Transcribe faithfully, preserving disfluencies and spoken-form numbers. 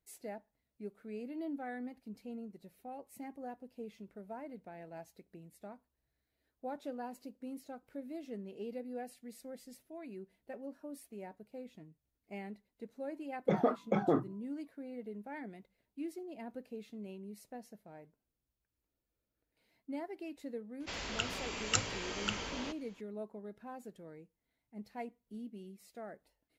step, you'll create an environment containing the default sample application provided by Elastic Beanstalk. Watch Elastic Beanstalk provision the A W S resources for you that will host the application, and deploy the application into the newly created environment using the application name you specified. Navigate to the root MySite directory where you created your local repository and type E B start.